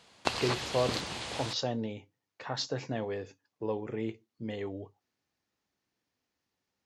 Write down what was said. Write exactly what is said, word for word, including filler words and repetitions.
Geuffordd, Pontsenni, Castell Newydd, Lowri, Myw.